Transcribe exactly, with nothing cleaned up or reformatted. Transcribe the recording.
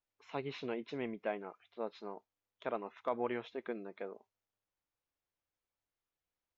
詐欺師の一味みたいな人たちのキャラの深掘りをしていくんだけど、